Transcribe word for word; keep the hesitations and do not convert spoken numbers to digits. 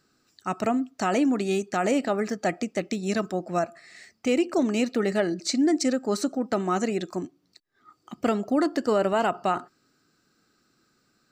அப்புறம் தலைமுடியை தலையை கவிழ்த்து தட்டி தட்டி ஈரம் போக்குவார். தெறிக்கும் நீர்த்துளிகள் சின்னஞ்சிறு கொசு கூட்டம் மாதிரி இருக்கும். அப்புறம் கூடத்துக்கு வருவார் அப்பா.